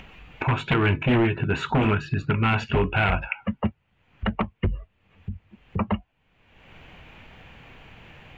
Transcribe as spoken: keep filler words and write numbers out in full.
Posterior inferior to the squamous is the mastoid part.